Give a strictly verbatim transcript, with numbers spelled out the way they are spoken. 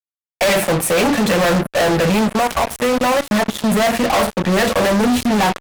elf von zehn, könnt ihr mal in Berlin gemacht auch sehen, glaube ich. Da habe ich schon sehr viel ausprobiert und in München lag